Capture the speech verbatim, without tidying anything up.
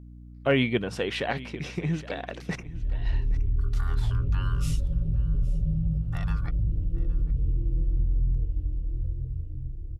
Are you gonna say Shaq is bad?